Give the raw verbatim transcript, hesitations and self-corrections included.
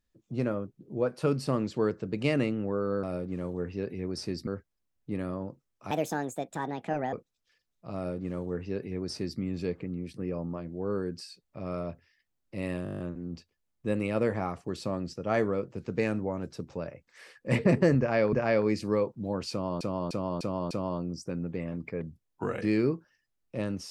you know, what Toad songs were at the beginning were, uh, you know, where he, it was his, you know, other songs that Todd and I co-wrote, uh, you know, where he, it was his music and usually all my words. Uh, and then the other half were songs that I wrote that the band wanted to play. And I, I always wrote more songs, song, song, song, songs than the band could right. do. And